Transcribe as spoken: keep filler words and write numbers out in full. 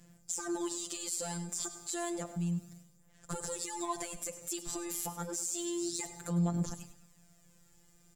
撒母耳記上七章入面，佢佢要我哋直接去反思一個問題。